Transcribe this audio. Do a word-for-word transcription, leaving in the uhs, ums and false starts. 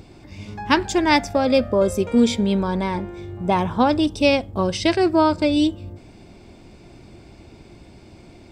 همچون اطفال بازیگوش میمانند، در حالی که عاشق واقعی